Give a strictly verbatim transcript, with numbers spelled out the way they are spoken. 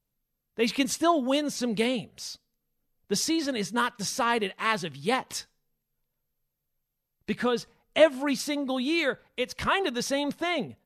They can still win some games. The season is not decided as of yet. Because every single year, it's kind of the same thing.